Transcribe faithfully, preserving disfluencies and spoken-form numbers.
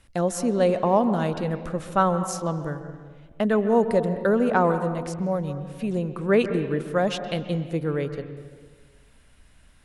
Elsie lay all night in a profound slumber, and awoke at an early hour the next morning, feeling greatly refreshed and invigorated.